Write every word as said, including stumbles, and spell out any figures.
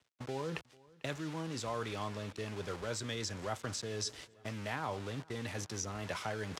board. Everyone is already on LinkedIn with their resumes and references, and now LinkedIn has designed a hiring